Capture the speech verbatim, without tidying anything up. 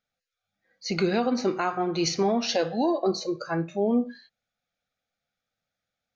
Sie gehören zum Arrondissement Cherbourg und zum Kanton